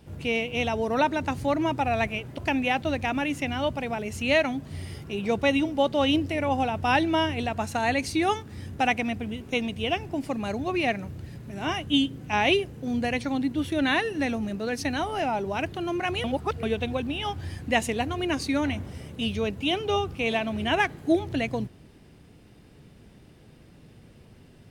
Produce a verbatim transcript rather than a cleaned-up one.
que elaboró la plataforma para la que los candidatos de Cámara y Senado prevalecieron. Y yo pedí un voto íntegro bajo la palma en la pasada elección para que me permitieran conformar un gobierno, ¿verdad? Y hay un derecho constitucional de los miembros del Senado de evaluar estos nombramientos. Yo tengo el mío de hacer las nominaciones y yo entiendo que la nominada cumple con